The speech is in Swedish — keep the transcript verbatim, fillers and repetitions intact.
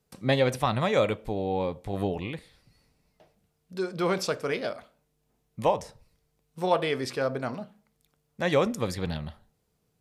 Men jag vet inte fan hur man gör det på, på volley. Du, du har inte sagt vad det är. Vad? Vad det är vi ska benämna. Nej, jag vet inte vad vi ska benämna.